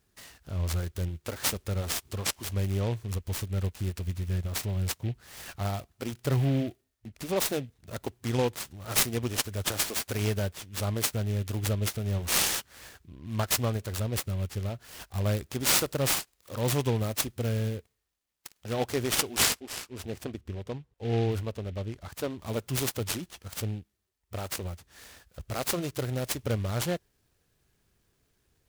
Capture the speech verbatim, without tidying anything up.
Naozaj ten trh sa teraz trošku zmenil, za posledné roky je to vidieť aj na Slovensku. A pri trhu, ty vlastne ako pilot asi nebudeš teda často striedať zamestnanie, druh zamestnania, maximálne tak zamestnávateľa, ale keby si sa teraz rozhodol na Cypre, že OK, vieš čo, už, už, už nechcem byť pilotom, už ma to nebaví a chcem ale tu zostať žiť a chcem pracovať. Pracovný trh na Cypre máš?